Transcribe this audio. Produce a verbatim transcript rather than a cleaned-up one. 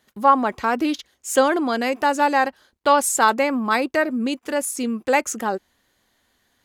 वा मठाधीश सण मनयता जाल्यार तो सादें माइटर मित्र सिम्पलेक्स घालता.